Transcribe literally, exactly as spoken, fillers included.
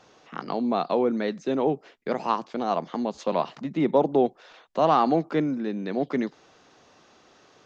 يعني هم اول ما يتزنقوا يروحوا عاطفين على محمد صلاح. دي دي برضه طالعه، ممكن لان ممكن